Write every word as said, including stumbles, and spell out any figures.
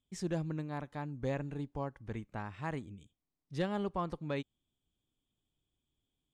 sudah mendengarkan Bern Report berita hari ini. Jangan lupa untuk membaik